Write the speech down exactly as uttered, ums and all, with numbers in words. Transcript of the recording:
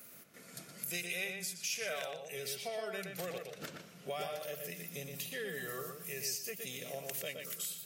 The egg's shell is hard and brittle, while at the interior is sticky on the fingers.